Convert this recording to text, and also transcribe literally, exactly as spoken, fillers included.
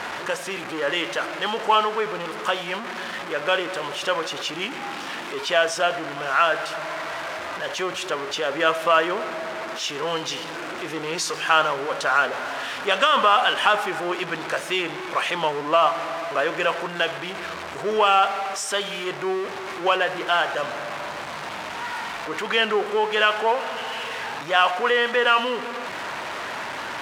kasiri ge yaleeta ne mukwano gwe Ibn al-Qayyim yagaleeta mu kitabo kye kiri ekya Zadul Ma'ad nakyo kitabo kya byafaayo kirungi idhini subhanahu wa ta'ala. Yagamba al-Hafidhu Ibn Kathir rahimahullah ngayogera ku nabbi huwa sayyidu waladi Adam. Kutugenda okwogerako yakulemberamu